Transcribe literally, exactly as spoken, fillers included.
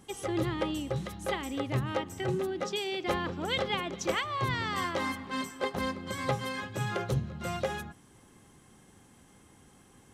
सुनाई सारी रात मुझे राहो राजा।